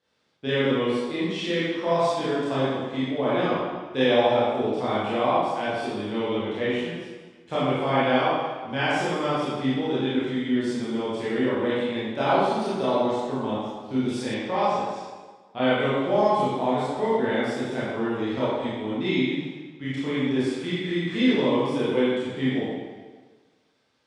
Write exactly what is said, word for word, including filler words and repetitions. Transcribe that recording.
They are the most in-shape CrossFitter type of people I know. They all have full-time jobs, absolutely no limitations. Come to find out, massive amounts of people that did a few years in the military are raking in thousands of dollars per month through the same process. I have no qualms with honest programs to temporarily help people in need between this P P P loans that went to people